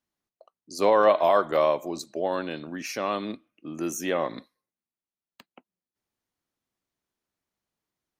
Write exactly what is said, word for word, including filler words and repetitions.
Zora Argov was born in Rishon LeZion.